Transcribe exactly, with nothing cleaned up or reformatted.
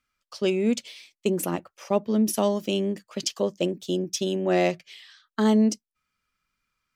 include things like problem solving, critical thinking, teamwork, and